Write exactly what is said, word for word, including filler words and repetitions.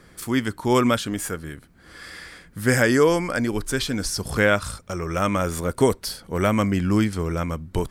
רפואי וכל מה שמסביב. והיום אני רוצה שנשוחח על עולם ההזרקות, עולם המילוי ועולם הבוט.